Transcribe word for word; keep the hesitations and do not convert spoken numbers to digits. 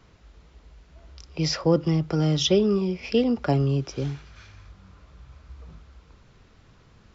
исходное положение фильм комедия